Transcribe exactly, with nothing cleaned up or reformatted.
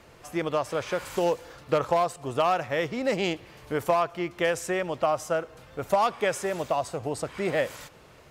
इसलिए मुतासरा शख्स तो दरख्वास्त गुजार है ही नहीं, विफाक की कैसे मुतासर विफाक कैसे मुतासर हो सकती है।